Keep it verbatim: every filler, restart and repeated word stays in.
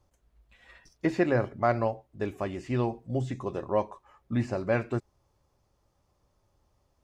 Es el hermano del fallecido músico de rock Luis Alberto Spinetta.